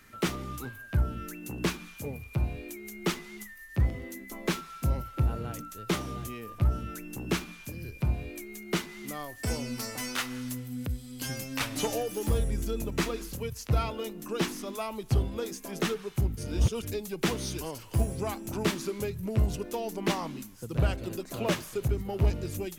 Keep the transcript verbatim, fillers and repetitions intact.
To all the ladies in the place with style and grace, allow me to lace these lyrical dishes in your bushes. Uh, who rock grooves and make moves with all the mommies. The, the back, back of the club, club. Sipping Moet is where you